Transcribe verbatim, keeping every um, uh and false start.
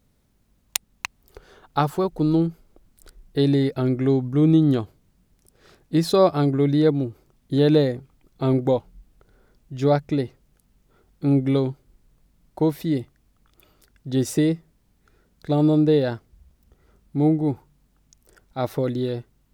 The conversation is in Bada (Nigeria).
Afua kunu ele anglo bluninyo iso anglo liemu yele angbo, juakle, nglo, kofie, jese, klandondea, mungu, afolie